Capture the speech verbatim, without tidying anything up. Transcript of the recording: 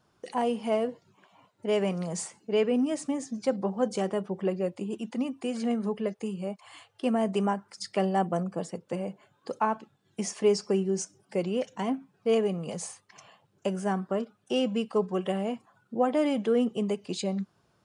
I have revenues. Revenues means जब बहुत ज़्यादा भूख लग जाती है, इतनी तेज़ में भूख लगती है कि हमारा दिमाग चलना बंद कर सकता है, तो आप इस फ्रेज़ को यूज़ करिए, I am revenues. Example, A B को बोल रहा है what are you doing in the kitchen.